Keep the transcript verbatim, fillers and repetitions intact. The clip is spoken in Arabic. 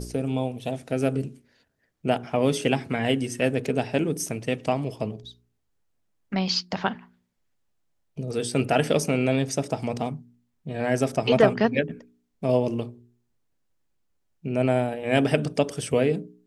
بسطرمة ومش عارف كذا بال... لا، حواوشي لحمة عادي سادة كده حلو، تستمتعي بطعمه وخلاص. ماشي اتفقنا. خلاص قشطة. انت عارف اصلا ان انا نفسي افتح مطعم، يعني انا عايز افتح ايه ده مطعم بجد؟ بجد. اه والله. ان انا يعني انا بحب الطبخ شوية،